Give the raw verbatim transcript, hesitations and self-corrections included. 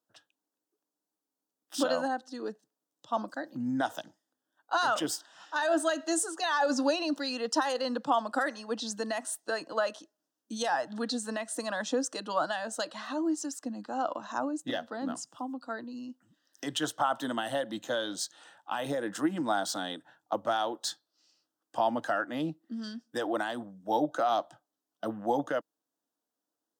So, what does that have to do with Paul McCartney? Nothing. Oh, just, I was like, this is gonna, I was waiting for you to tie it into Paul McCartney, which is the next thing, like, yeah, which is the next thing on our show schedule. And I was like, how is this going to go? How is the yeah, Brent's no. Paul McCartney? It just popped into my head because I had a dream last night about Paul McCartney mm-hmm. that when I woke up, I woke up